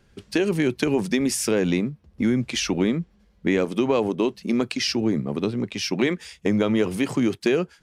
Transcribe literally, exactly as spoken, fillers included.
יותר ויותר עובדים ישראלים יהיו עם כישורים, ויעבדו בעבודות עם הכישורים. עבודות עם הכישורים, הם גם ירוויחו יותר,